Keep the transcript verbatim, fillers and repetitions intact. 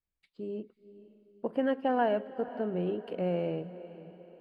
Que, porque naquela época também, é,